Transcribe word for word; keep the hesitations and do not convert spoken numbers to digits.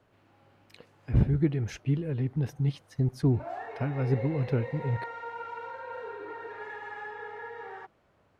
Er füge dem Spielerlebnis nichts hinzu, teilweise beurteilten ihn